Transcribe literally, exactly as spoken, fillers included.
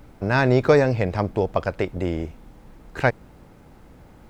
หน้านี้ก็ยังเห็นทำตัวปกติดีใคร